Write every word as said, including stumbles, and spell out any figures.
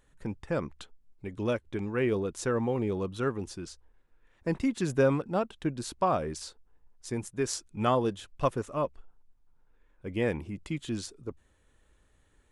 contempt, neglect, and rail at ceremonial observances, and teaches them not to despise, since this knowledge puffeth up. Again, he teaches the